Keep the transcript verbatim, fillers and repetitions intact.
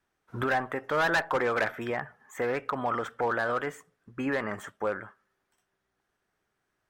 Durante toda la coreografía se ve como los pobladores viven en su pueblo.